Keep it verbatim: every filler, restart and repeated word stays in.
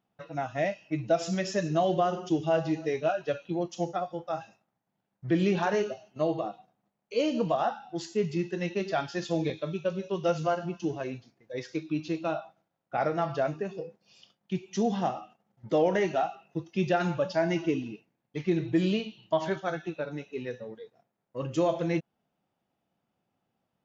रखना है कि दस में से नौ बार चूहा जीतेगा जबकि वो छोटा होता है। बिल्ली हारेगा नौ बार, एक बार उसके जीतने के चांसेस होंगे, कभी कभी तो दस बार भी चूहा ही जीतेगा। इसके पीछे का कारण आप जानते हो कि चूहा दौड़ेगा खुद की जान बचाने के लिए, लेकिन बिल्ली बफे पार्टी करने के लिए दौड़ेगा। और जो अपने